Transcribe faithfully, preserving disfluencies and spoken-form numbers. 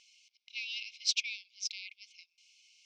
A lot of his charm has died with him.